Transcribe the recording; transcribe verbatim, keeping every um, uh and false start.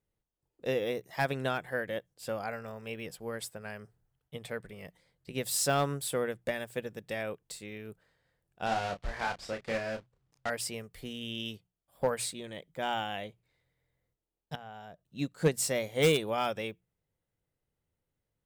it, it, having not heard it, so I don't know, maybe it's worse than I'm interpreting it, to give some sort of benefit of the doubt to uh, perhaps like a R C M P horse unit guy, uh, you could say, hey, wow, they